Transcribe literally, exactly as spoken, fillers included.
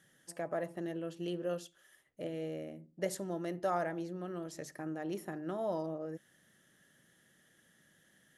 que aparecen en los libros eh, de su momento ahora mismo nos escandalizan, ¿no? O